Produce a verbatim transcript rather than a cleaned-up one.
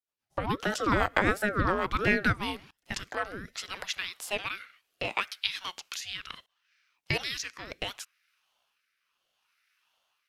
Pronikadlo ale zavolala do Lildovy. Řekla mu, že nemožná je dcera a ať ihned přijede. On jí řekl, ať